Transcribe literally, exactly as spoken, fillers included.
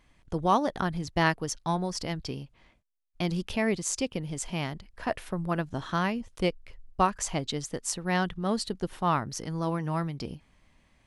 The wallet on his back was almost empty, and he carried a stick in his hand, cut from one of the high, thick box hedges that surround most of the farms in Lower Normandy.